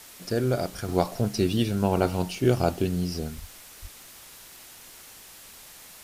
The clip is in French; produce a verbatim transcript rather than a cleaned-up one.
dit-elle après avoir conté vivement l'aventure à Denise.